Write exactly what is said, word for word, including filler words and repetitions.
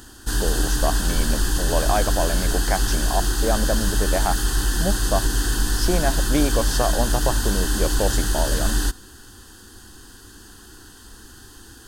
koulusta, niin mulla oli aika paljon niin kuin catching upia, mitä mun piti tehdä. Mutta siinä viikossa on tapahtunut jo tosi paljon.